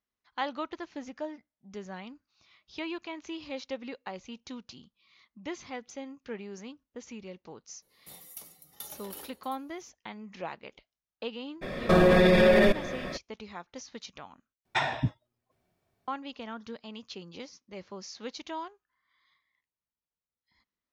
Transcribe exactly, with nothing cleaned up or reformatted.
I'll go to the physical design. Here you can see H W I C two T. This helps in producing the serial ports. So click on this and drag it. Again, you will get a message that you have to switch it on. On we cannot do any changes, therefore switch it on.